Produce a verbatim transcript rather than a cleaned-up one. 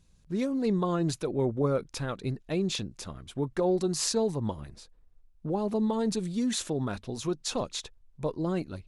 The only mines that were worked out in ancient times were gold and silver mines, while the mines of useful metals were touched, but lightly.